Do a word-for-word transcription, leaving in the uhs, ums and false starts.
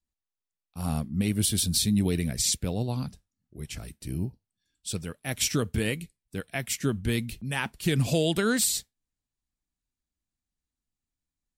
Uh, Mavis is insinuating I spill a lot, which I do. So they're extra big. They're extra big napkin holders.